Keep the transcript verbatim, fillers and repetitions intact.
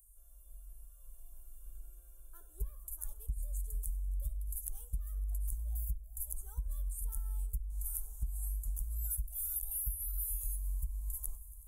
On behalf of my big sisters, thank you for spending time with us today. Until next time.